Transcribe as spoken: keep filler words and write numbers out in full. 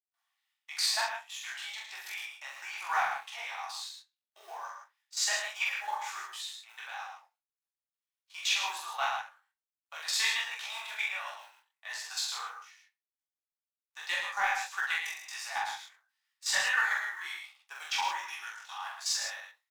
Accept strategic defeat and leave Iraq in chaos, or send even more troops into battle. He chose the latter, a decision that came to be known as the Surge. The Democrats predicted disaster. Senator Harry Reid, the majority leader at the time, said,